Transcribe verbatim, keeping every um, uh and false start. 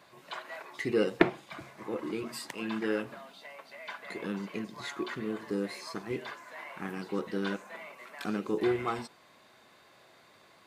to the I've got links in the um, in the description of the site, and I got the and I got all my